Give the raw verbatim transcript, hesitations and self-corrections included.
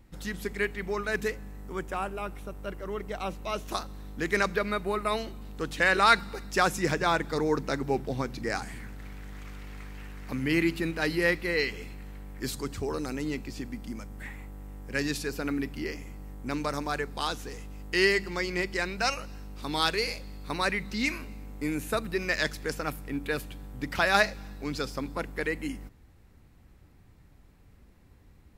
Chief secretary बोल रहे थे तो वो चार लाख सत्तर करोड़ के आसपास था, लेकिन अब जब मैं बोल रहा हूं तो छह लाख पचासी हजार करोड़ तक वो पहुंच गया है। अब मेरी चिंता यह है कि इसको छोड़ना नहीं है किसी भी कीमत पे। रजिस्ट्रेशन हमने किए, नंबर हमारे पास है, एक महीने के अंदर हमारे हमारी टीम इन सब जिनने एक्सप्रेशन ऑफ इंटरेस्ट दिखाया है उनसे संपर्क करेगी।